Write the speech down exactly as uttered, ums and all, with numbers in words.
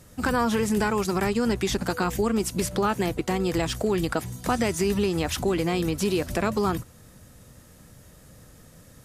Канал железнодорожного района пишет, как оформить бесплатное питание для школьников. Подать заявление в школе на имя директора, бланк